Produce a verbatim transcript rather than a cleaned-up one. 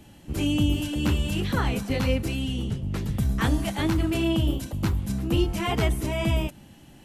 हाय जलेबी, अंग अंग में मीठा रस है।